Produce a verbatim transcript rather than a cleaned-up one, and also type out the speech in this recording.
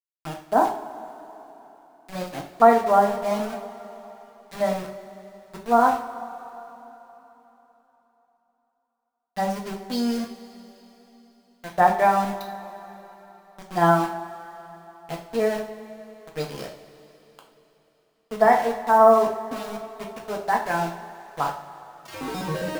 masa. While walking dan keluar as you can see the background is now at here video. So that is how to put background lock.